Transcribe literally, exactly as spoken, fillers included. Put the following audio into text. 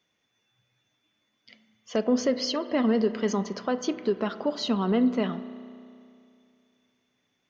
Sa conception permet de présenter trois types de parcours sur un même terrain.